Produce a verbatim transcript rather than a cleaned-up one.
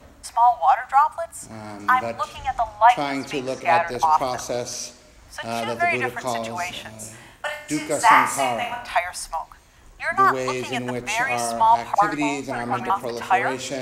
Small water droplets? Um, I'm looking at the light trying to look at this process so uh, that the Buddha calls situations. Uh, dukkha sankhara, tire smoke. You're not the ways looking in at the which very our small activities and our mental proliferation